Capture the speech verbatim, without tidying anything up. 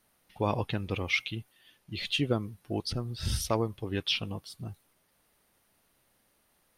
szkła okien dorożki i chciwem płucem ssałem powietrze nocne.